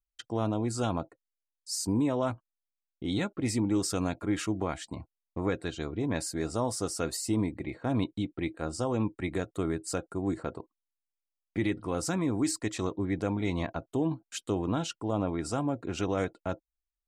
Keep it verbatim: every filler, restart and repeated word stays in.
клановый замок. Смело. Я приземлился на крышу башни. В это же время связался со всеми грехами и приказал им приготовиться к выходу. Перед глазами выскочило уведомление о том, что в наш клановый замок желают от